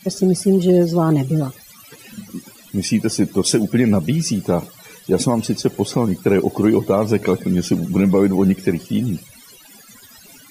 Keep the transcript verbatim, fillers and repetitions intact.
Já si myslím, že zlá nebyla. Myslíte si, to se úplně nabízí, ta... Já jsem vám sice poslal některé okruhy otázek, ale mě se budeme bavit o některých jiných.